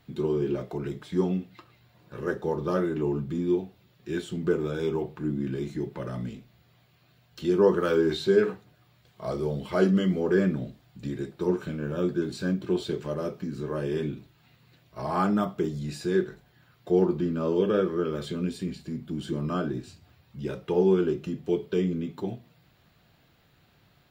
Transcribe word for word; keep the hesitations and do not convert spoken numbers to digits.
dentro de la colección Recordar el Olvido es un verdadero privilegio para mí. Quiero agradecer a don Jaime Moreno, director general del Centro Sefarat Israel, a Ana Pellicer, coordinadora de Relaciones Institucionales, y a todo el equipo técnico